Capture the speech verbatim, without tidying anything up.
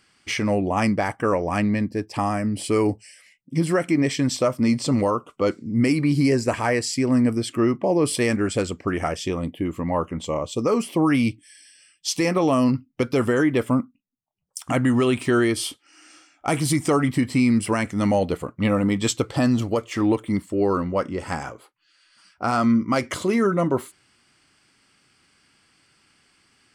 linebacker alignment at times. So his recognition stuff needs some work, but maybe he has the highest ceiling of this group, although Sanders has a pretty high ceiling too from Arkansas. So those three stand alone, but they're very different. I'd be really curious. I can see thirty-two teams ranking them all different. You know what I mean? It just depends what you're looking for and what you have. Um, my clear number